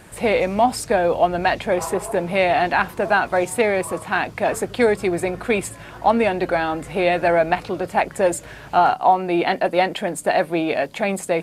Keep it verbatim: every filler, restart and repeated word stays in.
Here in Moscow on the metro system here, and after that very serious attack, uh, security was increased on the underground here. There are metal detectors uh, on the at the entrance to every uh, train station.